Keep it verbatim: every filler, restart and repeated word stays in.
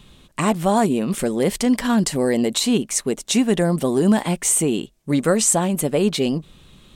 Add volume for lift and contour in the cheeks with Juvederm Voluma X C. Reverse signs of aging